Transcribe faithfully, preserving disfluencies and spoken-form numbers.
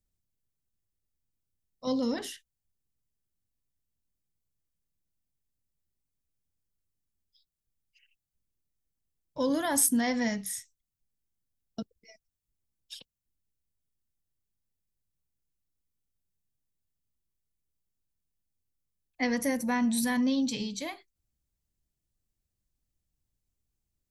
Olur. Olur aslında, evet. Evet evet, ben düzenleyince iyice.